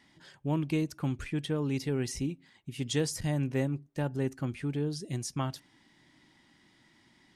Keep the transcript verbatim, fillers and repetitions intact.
won't get computer literacy if you just hand them tablet computers and smartphones.